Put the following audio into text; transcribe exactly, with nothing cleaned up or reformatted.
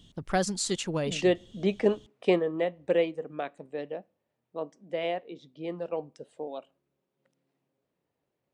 the present situation. De dieken kunnen net breder maken worden, want daar is geen ruimte voor.